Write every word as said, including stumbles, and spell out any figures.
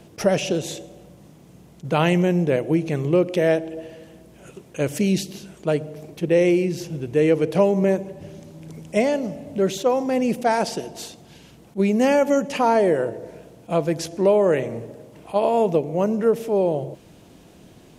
precious diamond that we can look at a feast like today's, the Day of Atonement. And there's so many facets. We never tire of exploring all the wonderful